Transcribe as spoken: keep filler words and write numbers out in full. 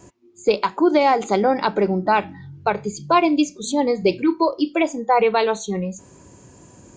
Se acude al salón a preguntar, participar en discusiones de grupo y presentar evaluaciones.